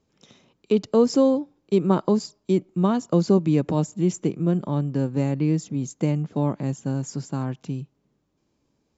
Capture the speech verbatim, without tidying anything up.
it also it must it must also be a positive statement on the values we stand for as a society